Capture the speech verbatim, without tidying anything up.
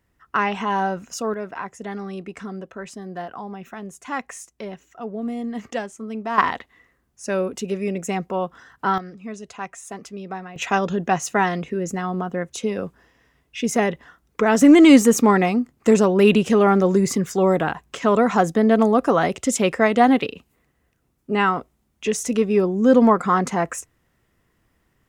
I have sort of accidentally become the person that all my friends text if a woman does something bad. So, to give you an example, um, here's a text sent to me by my childhood best friend, who is now a mother of two. She said, "Browsing the news this morning, there's a lady killer on the loose in Florida. Killed her husband and a lookalike to take her identity." Now, just to give you a little more context,